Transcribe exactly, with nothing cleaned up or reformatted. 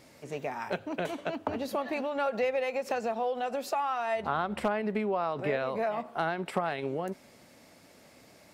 Easy guy. I just want people to know David Eggets has a whole nother side. I'm trying to be wild, Gail. There you go. I'm trying one.